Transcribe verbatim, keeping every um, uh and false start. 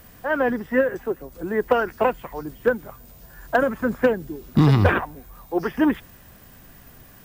انا اللي باش شوف اللي يترشح واللي باش ينجح انا باش نساندو باش ندعمو وباش نمشي